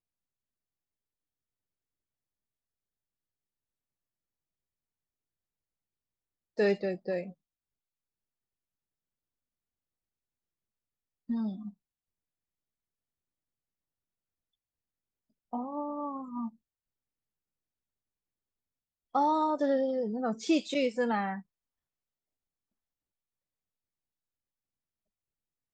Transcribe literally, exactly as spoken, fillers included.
对对对，嗯，哦哦，对对对对，那种器具是吗？